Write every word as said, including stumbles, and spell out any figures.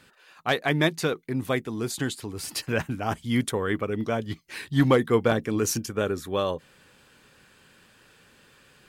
I, I meant to invite the listeners to listen to that, not you, Tori, but I'm glad you, you might go back and listen to that as well.